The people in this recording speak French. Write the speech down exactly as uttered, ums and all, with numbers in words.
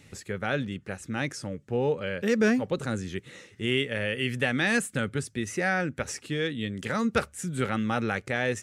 Parce que valent des placements qui ne sont pas, euh, eh ben. sont pas transigés. Et euh, évidemment, c'est un peu spécial parce qu'il y a une grande partie du rendement de la caisse